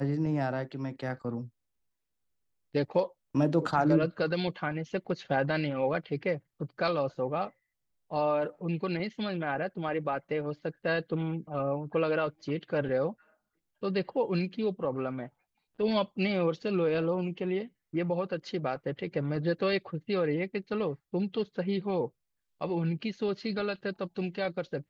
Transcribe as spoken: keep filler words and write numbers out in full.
समझ नहीं आ रहा कि मैं क्या करूं। देखो, मैं तो खाली। गलत कदम उठाने से कुछ फायदा नहीं होगा, ठीक है, खुद का लॉस होगा। और उनको नहीं समझ में आ रहा है तुम्हारी बातें, हो सकता है तुम अ, उनको लग रहा हो चीट कर रहे हो। तो देखो, उनकी वो प्रॉब्लम है, तुम अपनी ओर से लॉयल हो उनके लिए। ये बहुत अच्छी बात है, ठीक है, मुझे तो एक खुशी हो रही है कि चलो तुम तो सही हो। अब उनकी सोच ही गलत है, तब तुम क्या कर सकते